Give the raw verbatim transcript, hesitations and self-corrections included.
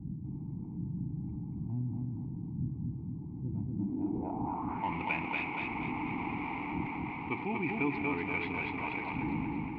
On the bank. Before we filter our emotions,